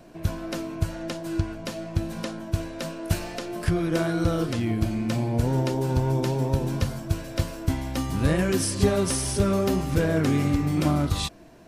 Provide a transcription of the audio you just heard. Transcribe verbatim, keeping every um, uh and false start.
Could I love you more? There is just so very much